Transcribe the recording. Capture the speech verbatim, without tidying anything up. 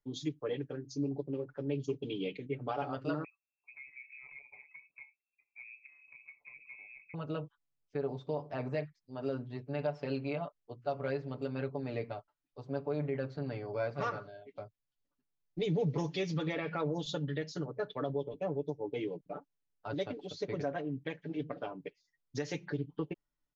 दूसरी foreign currency में उनको कन्वर्ट करने की जरूरत नहीं है, क्योंकि हमारा मतलब मतलब फिर उसको एग्जैक्ट मतलब जितने का सेल किया उतना प्राइस मतलब मेरे को मिलेगा, उसमें कोई डिडक्शन नहीं होगा, ऐसा हाँ कहना है आपका? नहीं, वो ब्रोकेज वगैरह का वो सब डिडक्शन होता है, थोड़ा बहुत होता है, वो तो होगा ही होगा, अच्छा लेकिन अच्छा उससे ठीक कोई है। ज्यादा इम्पैक्ट नहीं पड़ता हम पे। जैसे क्रिप्टो पे